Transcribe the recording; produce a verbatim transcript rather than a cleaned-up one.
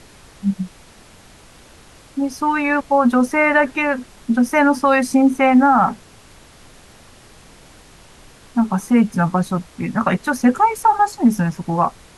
で、そういう、こう、女性だけ、女性のそういう神聖な、なんか聖地の場所っていう、なんか一応世界遺産らしいんですよね、そこが。